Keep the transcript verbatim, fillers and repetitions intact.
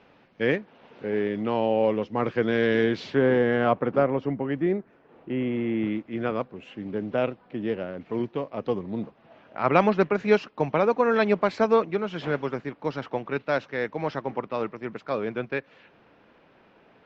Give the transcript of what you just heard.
¿eh? Eh, no los márgenes, eh, apretarlos un poquitín y, y nada, pues intentar que llegue el producto a todo el mundo. Hablamos de precios, comparado con el año pasado, yo no sé si me puedes decir cosas concretas, que cómo se ha comportado el precio del pescado, evidentemente.